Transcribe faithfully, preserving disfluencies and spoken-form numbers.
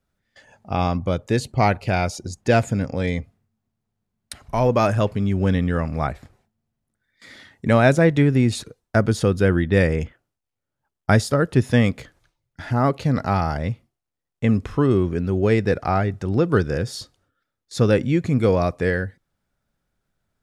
Um, but this podcast is definitely all about helping you win in your own life. You know, as I do these episodes every day, I start to think, how can I improve in the way that I deliver this so that you can go out there